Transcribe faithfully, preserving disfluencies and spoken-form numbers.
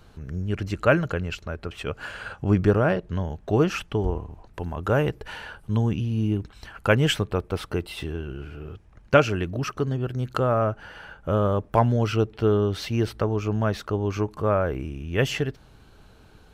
Не радикально, конечно, это все выбирает, но кое-что помогает. Ну и, конечно, так, так сказать, та же лягушка наверняка э, поможет, э, съест того же майского жука и ящериц.